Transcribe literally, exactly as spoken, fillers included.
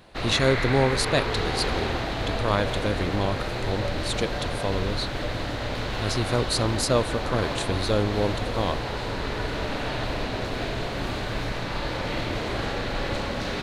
He showed the more respect to this court, deprived of every mark of pomp and stripped of followers, as he felt some self-reproach for his own want of heart.